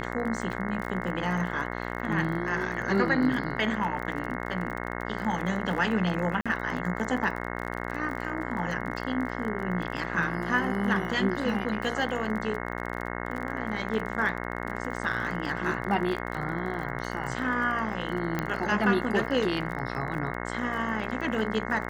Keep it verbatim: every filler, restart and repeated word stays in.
ทุ่มสี่ทุ่มนี่เป็นไปไม่ได้นะคะขอืนาดอ่ามแล้วก็เป็นอืเป็นมหอเป็นเป็นอีกหอหนึ่งแต่ว่าอยู่ในรั้วมหาลัยเขาก็จะแบบห้ามเข้าหอหลังเที่ยงคืนอย่างเงี้ยอ๋อค่ะถ้าหลังเที่ยงคืนคุณก็จะโดนยึดเรียกว่าอะไรนะยึดบัตรนักศึกษาอย่างเงี้ยค่ะวันนี้อ่าค่ะใช่อืมเขาก็แล้วจะก็มีคุณกก็ฎคือ เกณฑ์ของเขาอะเนาะใช่ถ้าเกิดโดนยึดบัตร